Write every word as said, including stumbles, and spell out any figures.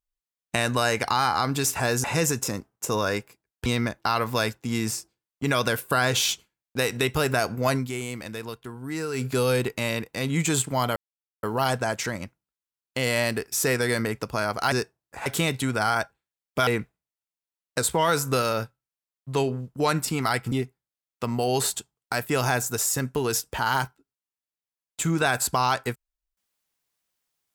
And like, I, I'm just hes- hesitant to like be out of like these, you know, they're fresh. They they played that one game and they looked really good. And, and you just want to ride that train and say they're going to make the playoff. I, I can't do that. But I, as far as the the one team I can get the most, I feel has the simplest path to that spot, if